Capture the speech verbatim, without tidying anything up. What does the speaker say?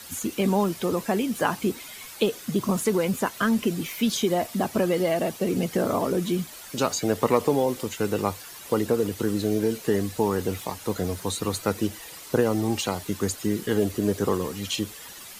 sì, e molto localizzati e di conseguenza anche difficile da prevedere per i meteorologi. Già, se ne è parlato molto, cioè della qualità delle previsioni del tempo e del fatto che non fossero stati preannunciati questi eventi meteorologici.